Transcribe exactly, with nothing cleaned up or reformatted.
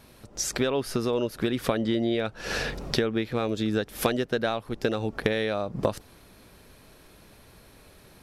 Skvělou sezónu, skvělý fandění a chtěl bych vám říct, ať fanděte dál, choďte na hokej a bavte.